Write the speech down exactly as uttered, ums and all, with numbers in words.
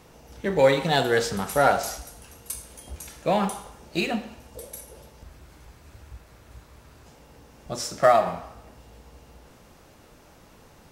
Here, boy, you can have the rest of my fries. Go on, eat them. What's the problem?